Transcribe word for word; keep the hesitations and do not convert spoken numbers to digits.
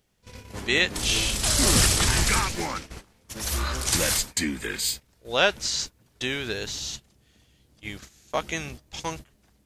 Bitch. Got one. Let's do this. Let's do this. You fucking punk